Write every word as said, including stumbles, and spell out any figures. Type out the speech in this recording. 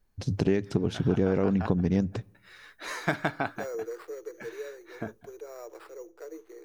su trayecto por si podría haber algún inconveniente. Claro, pero eso dependería de que él pudiera pasar a buscar y que